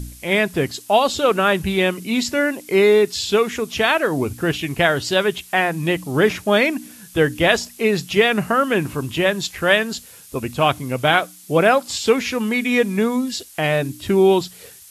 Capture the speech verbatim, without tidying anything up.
Antics. Also, nine p.m. Eastern, it's Social Chatter with Christian Karasevich and Nick Rishwain. Their guest is Jen Herman from Jen's Trends. They'll be talking about what else? Social media news and tools.